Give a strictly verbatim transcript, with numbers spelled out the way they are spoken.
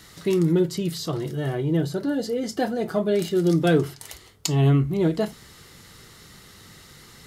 green motifs on it there, you know, so I don't know, it's, it's definitely a combination of them both. Um, you know, it definitely